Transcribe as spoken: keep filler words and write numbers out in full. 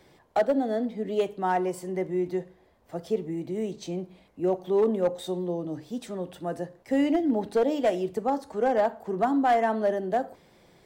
Adana'nın Hürriyet Mahallesi'nde büyüdü. Fakir büyüdüğü için yokluğun yoksunluğunu hiç unutmadı. Köyünün muhtarıyla irtibat kurarak Kurban bayramlarında